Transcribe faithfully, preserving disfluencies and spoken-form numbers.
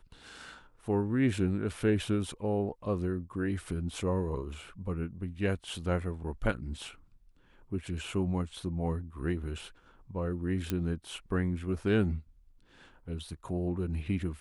For reason effaces all other grief and sorrows, but it begets that of repentance, which is so much the more grievous by reason it springs within, as the cold and heat of